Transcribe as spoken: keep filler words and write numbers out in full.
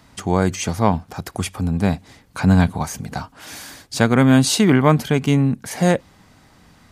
좋아해 주셔서 다 듣고 싶었는데 가능할 것 같습니다. 자, 그러면 십일 번 트랙인 새